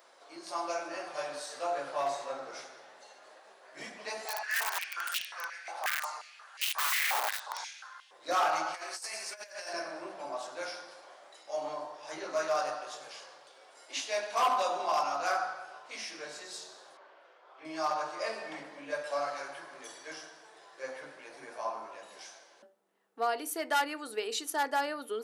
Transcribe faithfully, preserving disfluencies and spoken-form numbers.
İnsanların en hayırlısı da vefasılarıdır. Büyük milletlerin yani kendisine hizmet edenlerin unutmamasıdır, onu hayırla yad etmesidir. İşte tam da bu manada hiç şüphesiz dünyadaki en büyük millet bana göre Türk milletidir ve Türk milleti vefalı millettir. Vali Seddar Yavuz ve eşi Selda Yavuz'un